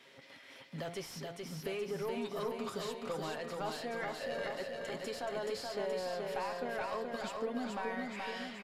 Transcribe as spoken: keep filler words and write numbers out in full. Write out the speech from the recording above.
Dat is, dat is wederom opengesprongen. Het was er, het, het is al wel eens uh, vaker opengesprongen, maar